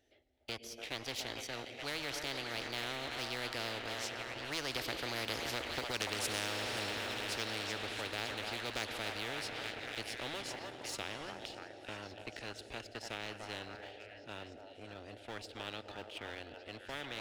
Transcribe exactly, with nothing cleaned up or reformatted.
It's transition. So where you're standing right now, a year ago, was really different from where it is, what, what it is now, and certainly a year before that. And if you go back five years, it's almost silent um, because pesticides and um, you know enforced monoculture and, and farming